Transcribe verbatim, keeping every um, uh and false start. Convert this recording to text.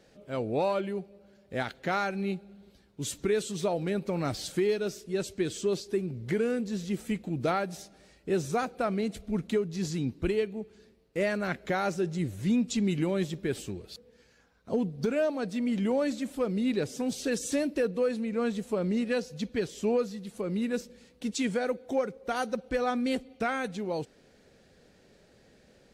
é o óleo, é a carne, os preços aumentam nas feiras e as pessoas têm grandes dificuldades exatamente porque o desemprego é na casa de vinte milhões de pessoas. O drama de milhões de famílias, são sessenta e dois milhões de famílias, de pessoas e de famílias que tiveram cortada pela metade o auxílio.